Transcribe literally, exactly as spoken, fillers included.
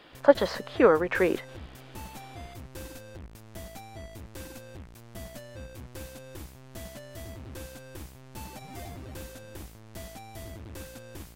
Such a secure retreat.